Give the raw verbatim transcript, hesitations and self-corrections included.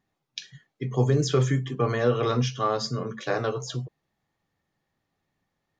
Die Provinz verfügt über mehrere Landstraßen und kleinere Zug